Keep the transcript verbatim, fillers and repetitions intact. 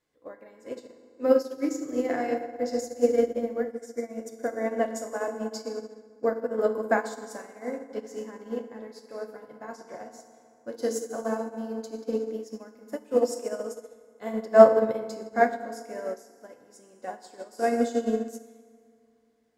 organization. Most recently, I have participated in a work experience program that has allowed me to work with a local fashion designer, Dixie Honey, at her storefront in Bassett, which has allowed me to take these more conceptual skills and develop them into practical skills like using industrial sewing machines